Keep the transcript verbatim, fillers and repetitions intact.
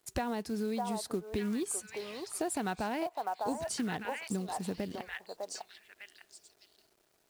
spermatozoïde jusqu'au pénis, ça, ça m'apparaît optimal. Donc ça s'appelle